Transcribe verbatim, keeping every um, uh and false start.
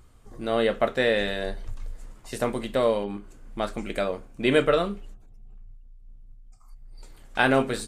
No, y aparte sí está un poquito más complicado. Dime, perdón. Ah, no, pues